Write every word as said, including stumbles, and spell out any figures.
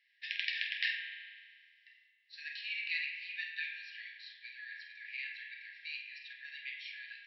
So the key to getting even demonstrates, whether it's with their hands or with their feet, is to really make sure that